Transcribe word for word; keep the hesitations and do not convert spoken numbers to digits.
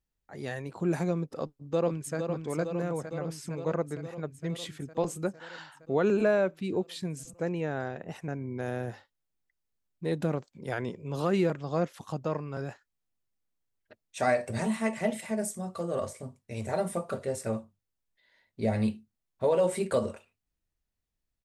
يعني كل حاجة متقدرة من ساعة ما اتولدنا، واحنا بس مجرد ان احنا بنمشي في الباص ده، ولا في اوبشنز تانية احنا ن- نقدر يعني نغير نغير في قدرنا ده؟ مش عارف. طب هل حاجة هل في حاجة اسمها قدر أصلا؟ يعني تعالى نفكر كده سوا. يعني هو لو في قدر،